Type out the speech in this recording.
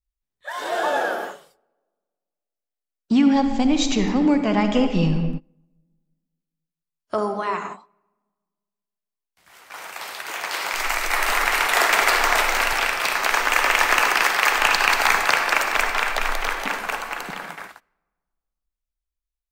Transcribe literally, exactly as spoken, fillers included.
You have finished your homework that I gave you. Oh, wow.